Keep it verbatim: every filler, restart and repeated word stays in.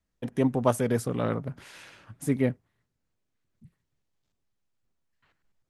el tiempo para hacer eso, la verdad. Así que